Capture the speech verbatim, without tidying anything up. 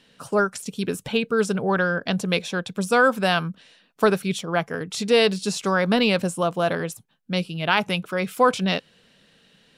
clerks to keep his papers in order and to make sure to preserve them for the future record. She did destroy many of his love letters, making it, I think, very fortunate